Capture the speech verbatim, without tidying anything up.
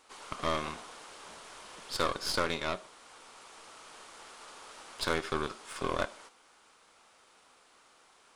Um, so it's starting up. Sorry for the for the